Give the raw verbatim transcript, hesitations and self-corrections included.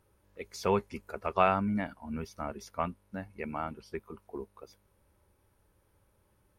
Eksootika tagaajamine on üsna riskantne ja majanduslikult kulukas.